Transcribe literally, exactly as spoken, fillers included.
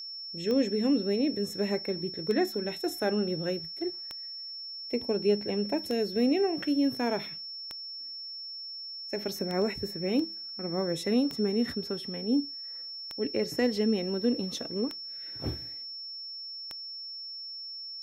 بجوج بهم زوينين بالنسبه هكا لبيت الكلاس، ولا حتى الصالون اللي بغى يبدل. ديكور ديال الامطات زوينين ونقيين صراحه. صفر سبعة واحد وسبعين أربعة وعشرين ثمانين خمسة وثمانين، والارسال جميع المدن ان شاء الله.